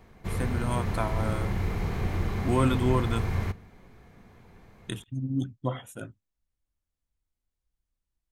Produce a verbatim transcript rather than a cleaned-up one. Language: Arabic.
الفيلم اللي هو بتاع وورلد وور ده. الفيلم تحفة.